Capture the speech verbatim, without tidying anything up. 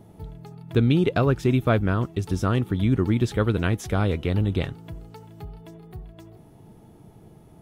The Meade L X eighty-five mount is designed for you to rediscover the night sky again and again.